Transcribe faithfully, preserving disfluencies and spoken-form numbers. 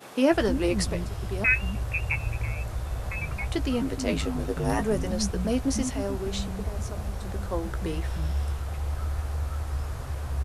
He evidently expected to be up. He accepted the invitation with a glad readiness that made Missus Hale wish she could add something to the cold beef.